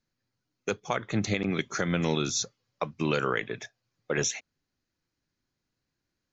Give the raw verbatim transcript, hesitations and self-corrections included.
The pod containing the criminal is obliterated, but his